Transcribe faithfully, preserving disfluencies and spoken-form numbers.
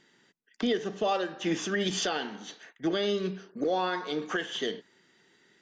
He is the father to three sons, Dwayne, Juan, and Christian.